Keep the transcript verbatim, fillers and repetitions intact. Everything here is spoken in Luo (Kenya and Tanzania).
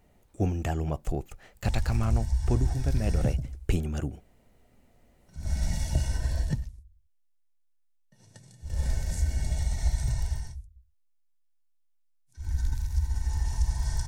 kuom ndalo mathoth. Kata kamano, pod humbe medore piny maru.